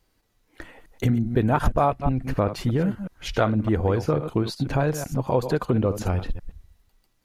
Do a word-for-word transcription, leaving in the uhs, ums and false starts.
Im benachbarten Quartier stammen die Häuser größtenteils noch aus der Gründerzeit.